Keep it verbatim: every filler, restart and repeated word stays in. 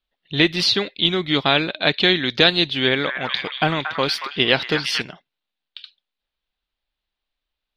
L'édition inaugurale accueille le dernier duel entre Alain Prost et Ayrton Senna.